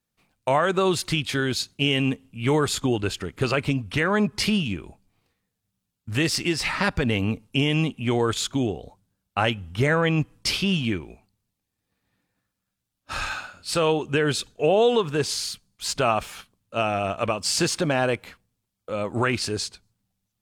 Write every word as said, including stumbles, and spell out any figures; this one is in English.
Are those teachers in your school district? Because I can guarantee you this is happening in your school. I guarantee you. So there's all of this stuff uh, about systematic uh, racist